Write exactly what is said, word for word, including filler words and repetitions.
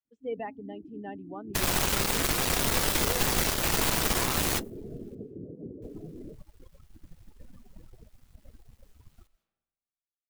This day back in nineteen ninety-one, the